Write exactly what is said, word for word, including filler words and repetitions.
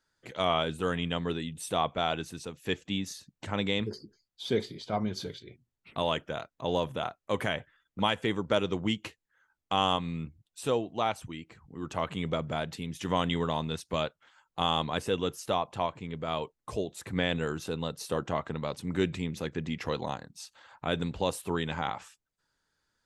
Uh, is there any number that you'd stop at? Is this a fifties kind of game? sixty. Stop me at sixty. I like that. I love that. Okay. My favorite bet of the week. Um, so last week we were talking about bad teams. Javon, you weren't on this, but um, I said, let's stop talking about Colts Commanders and let's start talking about some good teams like the Detroit Lions. I had them plus three and a half.